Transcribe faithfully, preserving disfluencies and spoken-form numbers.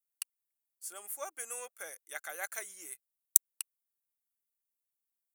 Sramfo binom pɛ yakayaka yie.